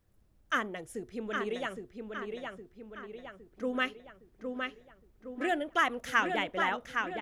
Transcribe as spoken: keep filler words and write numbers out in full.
อ่านหนังสือพิมพ์วันนี้หรือยังสือพิมพ์วันนี้หรือยังสือพิมพ์วันนี้หรือยังรู้ไหมรู้ไหมเรื่องนั้นกลายเป็นข่าวใหญ่ไปแล้วข่าวใหญ่